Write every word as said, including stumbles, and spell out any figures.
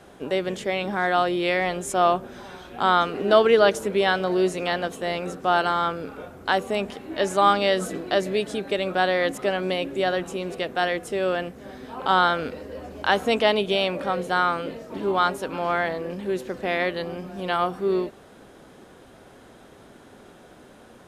They've been training hard all year, and so um, nobody likes to be on the losing end of things, but um, I think as long as, as we keep getting better, it's going to make the other teams get better too. And um, I think any game comes down who wants it more and who's prepared and, you know, who